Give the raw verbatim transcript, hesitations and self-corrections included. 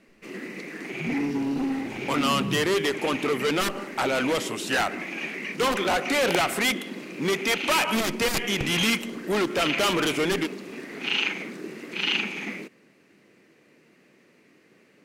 On a enterré des contrevenants à la loi sociale. Donc la terre d'Afrique n'était pas une terre idyllique où le tam-tam résonnait de...